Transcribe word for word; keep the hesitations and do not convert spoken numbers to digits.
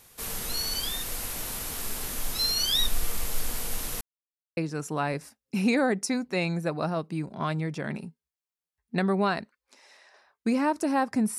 Ageless life. Here are two things that will help you on your journey. Number one, we have to have consistent